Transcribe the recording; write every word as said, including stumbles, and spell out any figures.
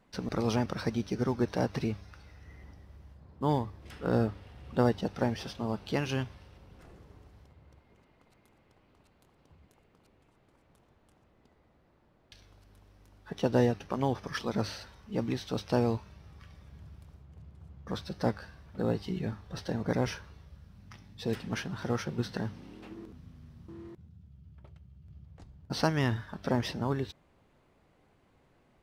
Мы продолжаем проходить игру джи ти эй три. Ну, э, давайте отправимся снова к Кенджи. Хотя да, я тупанул в прошлый раз. Я блицу оставил просто так. Давайте ее поставим в гараж. Все-таки машина хорошая, быстрая. А сами отправимся на улицу.